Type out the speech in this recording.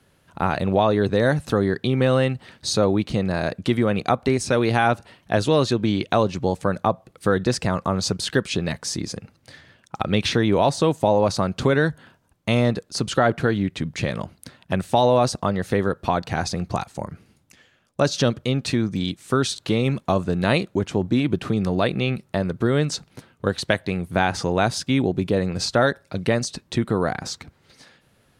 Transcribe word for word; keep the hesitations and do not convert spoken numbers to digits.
Uh, and while you're there, throw your email in so we can uh, give you any updates that we have, as well as you'll be eligible for an up for a discount on a subscription next season. Uh, make sure you also follow us on Twitter and subscribe to our YouTube channel, and follow us on your favorite podcasting platform. Let's jump into the first game of the night, which will be between the Lightning and the Bruins. We're expecting Vasilevsky will be getting the start against Tuukka Rask.